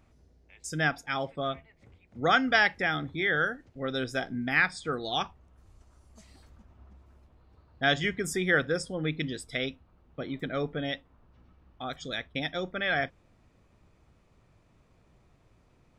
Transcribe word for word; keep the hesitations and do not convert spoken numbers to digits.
Synapse Alpha. Run back down here where there's that master lock. As you can see here, this one we can just take, but you can open it. Actually, I can't open it. I have